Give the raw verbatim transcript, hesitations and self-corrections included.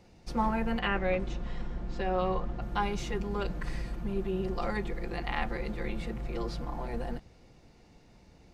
Smaller than average, so I should look maybe larger than average, or you should feel smaller than